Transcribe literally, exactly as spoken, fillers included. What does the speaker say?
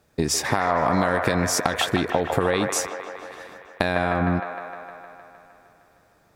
is how Americans actually operate. Um,